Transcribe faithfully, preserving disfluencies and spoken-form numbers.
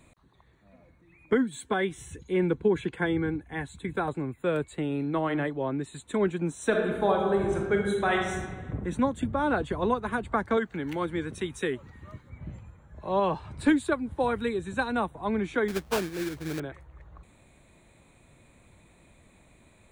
Boot space in the Porsche Cayman S two thousand thirteen nine eighty-one. This is two hundred seventy-five litres of boot space. It's not too bad actually. I like the hatchback opening, reminds me of the T T. Oh, two hundred seventy-five litres, is that enough? I'm going to show you the front litres in a minute.